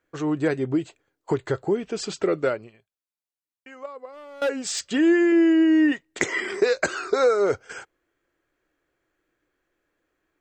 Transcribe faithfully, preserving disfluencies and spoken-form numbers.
же у дяди быть хоть какое-то сострадание. Иловайский!